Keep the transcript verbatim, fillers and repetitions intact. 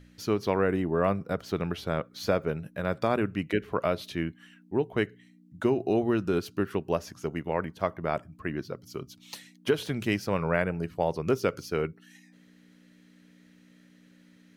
episodes already. We're on episode number seven, and I thought it would be good for us to, real quick, go over the spiritual blessings that we've already talked about in previous episodes, just in case someone randomly falls on this episode.